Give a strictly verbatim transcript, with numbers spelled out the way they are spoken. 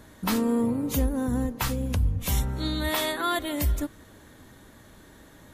हो जाते मैं और तुम।